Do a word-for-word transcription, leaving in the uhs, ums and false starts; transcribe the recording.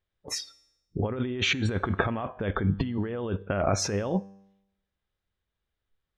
What are the issues that could come up that could derail a, a sale?